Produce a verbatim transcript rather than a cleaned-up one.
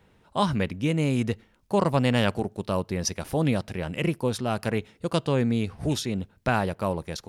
Ahmed Geneid, korva-, nenä- ja kurkkutautien sekä foniatrian erikoislääkäri, joka toimii HUSin pää- ja kaulakeskuksen